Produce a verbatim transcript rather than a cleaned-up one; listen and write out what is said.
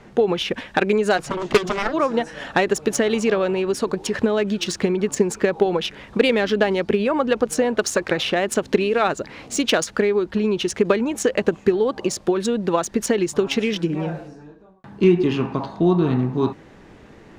помощи организациям третьего уровня, а это специализированная и высокотехнологическая медицинская помощь, время ожидания приема для пациентов сокращается в три раза. Сейчас в краевой клинической больнице этот пилот используют два специалиста учреждения. Эти же подходы они будут